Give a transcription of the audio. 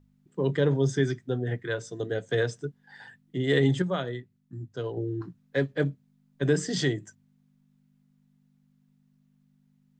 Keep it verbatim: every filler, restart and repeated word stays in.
Eu quero vocês aqui na minha recreação, na minha festa, e a gente vai. Então, é, é, é desse jeito.